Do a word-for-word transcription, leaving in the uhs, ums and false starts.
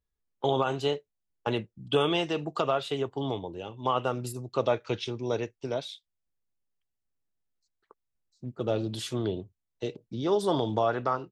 Ama bence hani dövmeye de bu kadar şey yapılmamalı ya. Madem bizi bu kadar kaçırdılar ettiler, bu kadar da düşünmeyelim. E, iyi o zaman bari ben